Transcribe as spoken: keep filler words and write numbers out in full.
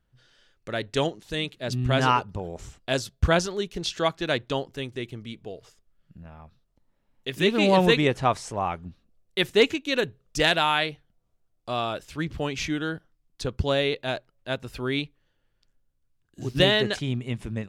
But I don't think as present, not both. As presently constructed, I don't think they can beat both. No. If they Even could, one if would they, be a tough slog. If they could get a dead-eye uh, three-point shooter to play at, at the three, would then make the team infinite,